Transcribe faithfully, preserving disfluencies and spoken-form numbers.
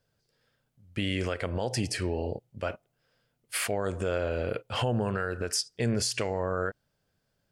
be like a multi-tool, but for the homeowner that's in the store,